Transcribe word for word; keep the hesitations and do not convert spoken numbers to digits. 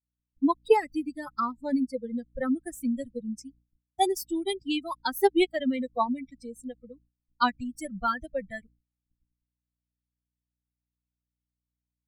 ముఖ్య అతిథిగా ఆహ్వానించబడిన ప్రముఖ సింగర్ గురించి తన స్టూడెంట్ ఏవో అసభ్యకరమైన కామెంట్లు చేసినప్పుడు ఆ టీచర్ బాధపడ్డారు.